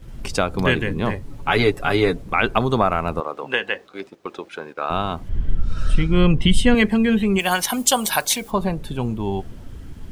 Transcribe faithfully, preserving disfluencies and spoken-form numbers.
기자 그 말이군요. 네네, 네. 아예 아예 말, 아무도 말 안 하더라도 네네. 그게 디폴트 옵션이다. 지금 디씨형의 평균 수익률이 한 삼 점 사칠 퍼센트 정도